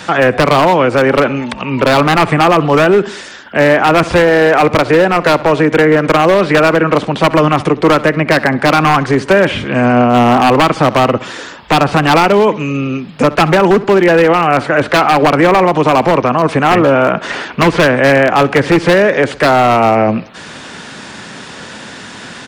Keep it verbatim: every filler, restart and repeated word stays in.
Eh, té raó, és a dir, realment al final el model eh, ha de ser el president el que posi i tregui entrenadors i ha d'haver un responsable d'una estructura tècnica que encara no existeix eh, al Barça per, per assenyalar-ho. També algú et podria dir, bueno, és, és que a Guardiola el va posar a la porta, no? Al final, eh, no ho sé, eh, el que sí sé és que